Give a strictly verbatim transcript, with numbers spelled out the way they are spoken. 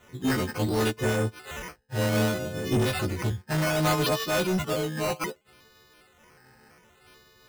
Ja, dat kan behoorlijk uh, uh, ingewikkeld lukken. En uh, nou als afsluiting, uh,